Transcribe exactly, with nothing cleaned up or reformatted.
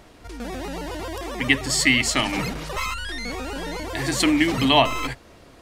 We get to see some, some new blood.